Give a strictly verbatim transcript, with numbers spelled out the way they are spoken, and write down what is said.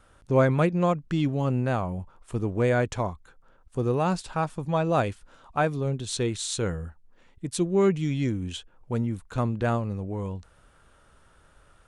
though I might not be one now for the way I talk. For the last half of my life, I've learned to say sir. It's a word you use when you've come down in the world.